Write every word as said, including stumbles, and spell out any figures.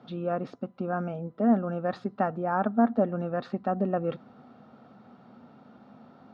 rispettivamente nell'Università di Harvard e all'Università della Virginia.